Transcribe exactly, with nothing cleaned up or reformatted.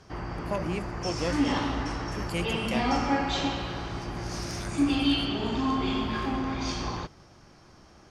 Bu kadar iyi futbolcu Türkiye'ye çok geldi.